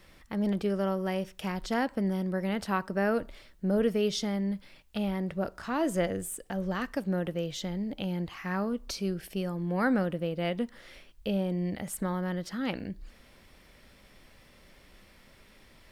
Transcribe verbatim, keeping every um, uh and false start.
I'm going to do a little life catch up, and then we're going to talk about motivation and what causes a lack of motivation and how to feel more motivated in a small amount of time.